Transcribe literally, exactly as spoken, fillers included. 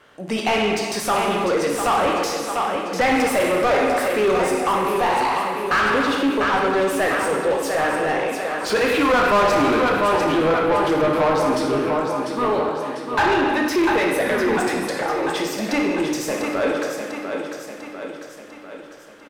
the end to some people is in sight, then to say revoke feels unfair. And British people have a real sense of what's fair play. So if you were advising them, what would you advise them to do? Well, I mean, the two things that everyone thinks about, which is you didn't need to say revoke,